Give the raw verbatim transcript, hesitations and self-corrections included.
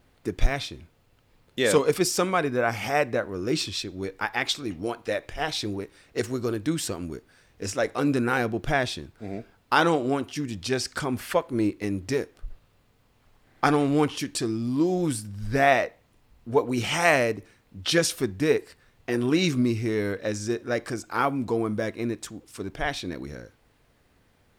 the passion. Yeah. So if it's somebody that I had that relationship with, I actually want that passion with if we're going to do something with. It's like undeniable passion. Mm-hmm. I don't want you to just come fuck me and dip. I don't want you to lose that, what we had just for dick and leave me here as it, like, because I'm going back in it to, for the passion that we had.